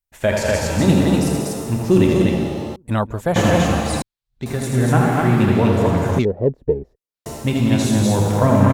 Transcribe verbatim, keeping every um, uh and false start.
affects many things, including in our professional, because we are not creating one from a clear headspace, making us more prone